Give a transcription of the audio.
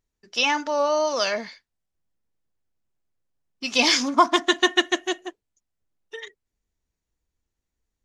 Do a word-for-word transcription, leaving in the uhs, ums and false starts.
You gamble or you gamble?